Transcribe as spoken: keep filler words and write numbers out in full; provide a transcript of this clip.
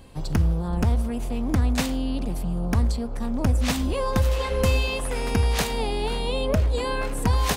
You are everything I need. If you want to come with me, you look amazing. You're so